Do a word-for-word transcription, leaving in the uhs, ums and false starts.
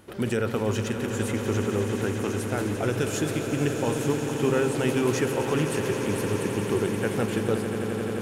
Będzie ratował życie tych wszystkich, którzy będą tutaj korzystali, ale też wszystkich innych osób, które znajdują się w okolicy tych instytucji kultury. I tak na przykład